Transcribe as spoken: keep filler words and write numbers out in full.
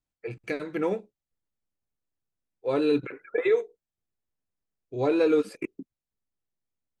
الكامب نو ولا البرنابيو ولا لوسيل؟